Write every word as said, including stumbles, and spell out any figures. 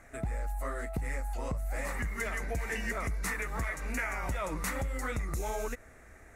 That fur cat for a fat. You really want it, you can get it right now. Yo, you don't really want it.